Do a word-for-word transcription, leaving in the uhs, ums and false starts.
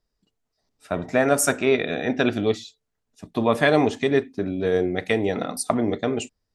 فبتلاقي نفسك ايه، انت اللي في الوش. فبتبقى فعلا مشكله ال- المكان، يعني اصحاب المكان مش